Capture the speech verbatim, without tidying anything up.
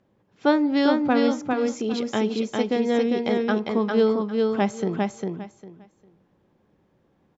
Fernvale Primary School C H I J Secondary and Anchorvale Crescent.